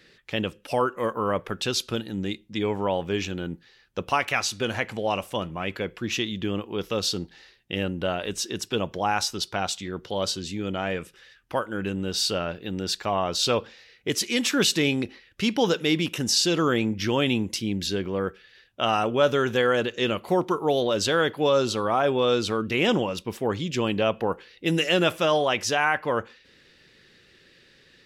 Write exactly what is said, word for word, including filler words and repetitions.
kind of part or, or a participant in the, the overall vision. And the podcast has been a heck of a lot of fun, Mike. I appreciate you doing it with us. And, and uh, it's, it's been a blast this past year plus as you and I have partnered in this, uh, in this cause. So it's interesting, people that may be considering joining Team Ziglar, uh, whether they're at, in a corporate role as Eric was, or I was, or Dan was before he joined up, or in the N F L like Zach, or